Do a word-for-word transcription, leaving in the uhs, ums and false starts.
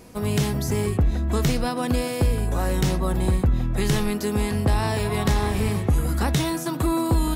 Me them say, what be babone? Why am I bonnet? Praise them into men die if you're not here. You were catching some cruise.